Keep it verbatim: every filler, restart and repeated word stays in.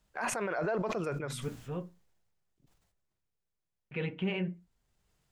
احسن من اداء البطل ذات نفسه. بالظبط. كان الكائن